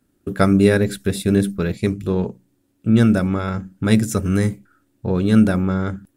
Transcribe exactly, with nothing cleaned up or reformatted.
cambiar expresiones, por ejemplo, ñandama, maikzane o ñandama